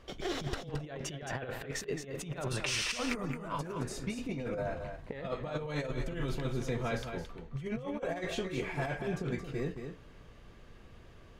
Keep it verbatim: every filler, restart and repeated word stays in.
The I T guy had to fix it. The I T guy was like, shut your mouth. Speaking of that, yeah. uh, by the way, uh, the three of us went to the same high school. Do you know what actually happened to the kid?